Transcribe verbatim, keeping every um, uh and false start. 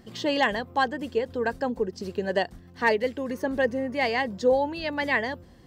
യിലാണ് പദ്ധതിക്ക് തുടക്കം കുറിച്ചിരിക്കുന്നത്. Hydel tourism പ്രതിനിധിയായ Jomy M N ആണ്